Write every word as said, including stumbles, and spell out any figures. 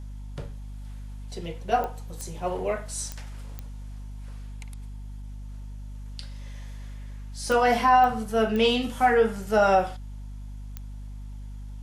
to make the belt. Let's see how it works. So I have the main part of the